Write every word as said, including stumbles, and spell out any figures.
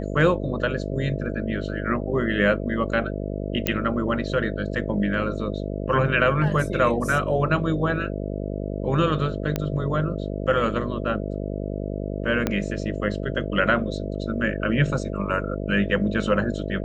El juego como tal es muy entretenido, o sea, tiene una jugabilidad muy bacana y tiene una muy buena historia, entonces te combina las dos. Por lo general uno Así encuentra es. una o una muy buena, o uno de los dos aspectos muy buenos, pero el otro no tanto. Pero en este sí fue espectacular ambos, entonces me, a mí me fascinó, la verdad, le dediqué muchas horas en su tiempo.